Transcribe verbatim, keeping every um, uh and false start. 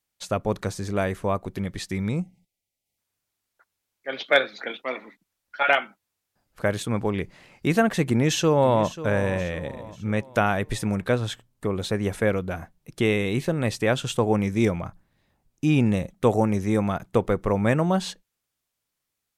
στα podcast της Life, ο Άκου την Επιστήμη. Καλησπέρα σας, καλησπέρα σας. Χαρά μου. Ευχαριστούμε πολύ. Ήθελα να ξεκινήσω ε, με τα επιστημονικά σας κιόλας ενδιαφέροντα και ήθελα να εστιάσω στο γονιδίωμα. Είναι το γονιδίωμα το πεπρωμένο μας